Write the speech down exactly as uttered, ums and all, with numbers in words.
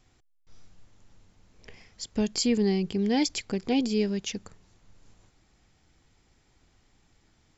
спортивная гимнастика для девочек